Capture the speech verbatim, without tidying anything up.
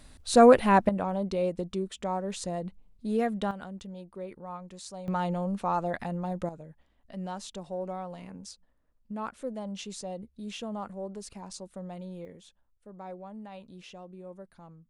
So it happened on a day the duke's daughter said, Ye have done unto me great wrong to slay mine own father and my brother, and thus to hold our lands. Not for then, she said, Ye shall not hold this castle for many years, for by one night ye shall be overcome.